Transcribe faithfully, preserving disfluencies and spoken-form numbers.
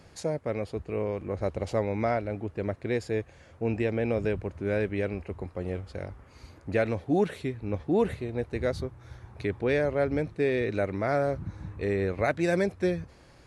Para nosotros los atrasamos más, la angustia más crece, un día menos de oportunidad de pillar a nuestros compañeros. O sea, ya nos urge, nos urge en este caso, que pueda realmente la Armada eh, rápidamente